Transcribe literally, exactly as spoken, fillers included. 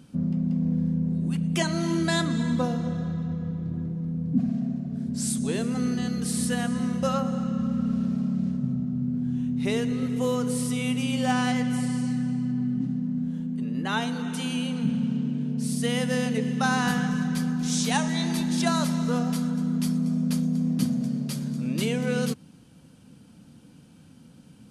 We can remember swimming in December, heading for the city lights in nineteen seventy-five, shouting each other nearer.